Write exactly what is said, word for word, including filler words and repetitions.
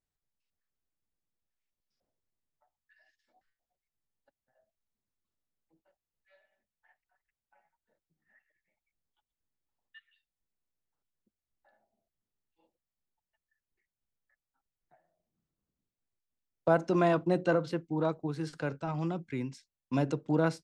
पर तो मैं अपने तरफ से पूरा कोशिश करता हूँ ना प्रिंस। मैं तो पूरा